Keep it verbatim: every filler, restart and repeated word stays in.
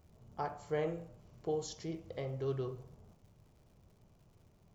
Art Friend, Pho Street and Dodo